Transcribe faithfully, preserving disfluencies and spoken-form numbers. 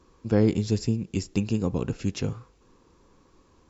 very interesting is thinking about the future.